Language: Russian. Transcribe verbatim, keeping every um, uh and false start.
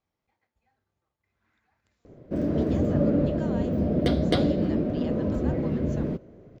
Меня зовут Николай. Взаимно приятно познакомиться.